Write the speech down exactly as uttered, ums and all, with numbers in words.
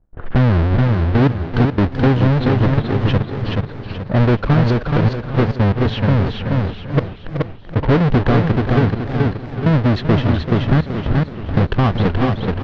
and their consequence is in distress. According to Doctor Cook, one of these fishes, fishes, the tops, the tops, the tops.